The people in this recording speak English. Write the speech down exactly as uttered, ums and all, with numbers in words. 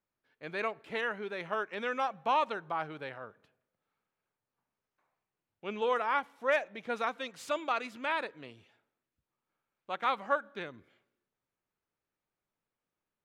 And they don't care who they hurt. And they're not bothered by who they hurt. When, Lord, I fret because I think somebody's mad at me. Like I've hurt them.